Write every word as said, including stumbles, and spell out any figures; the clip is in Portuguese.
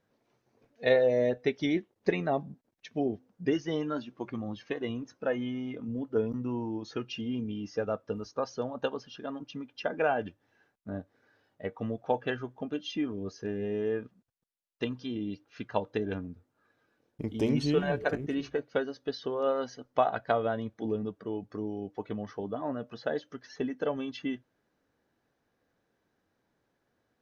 é ter que treinar, tipo, dezenas de Pokémons diferentes para ir mudando o seu time e se adaptando à situação até você chegar num time que te agrade, né? É como qualquer jogo competitivo, você tem que ficar alterando. E isso Entendi, é a entendi. característica que faz as pessoas pa- acabarem pulando pro, pro Pokémon Showdown, né, pro site, porque você literalmente